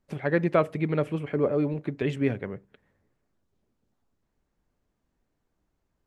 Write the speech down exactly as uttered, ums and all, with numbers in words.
في الحاجات دي تعرف تجيب منها فلوس حلوه قوي، وممكن تعيش بيها كمان.